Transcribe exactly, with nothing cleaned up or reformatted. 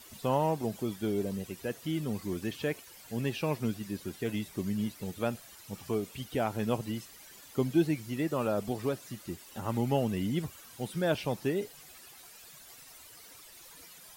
ensemble, on cause de l'Amérique latine, on joue aux échecs, on échange nos idées socialistes, communistes, on se vanne entre picards et nordistes, comme deux exilés dans la bourgeoise cité. À un moment, on est ivre, on se met à chanter,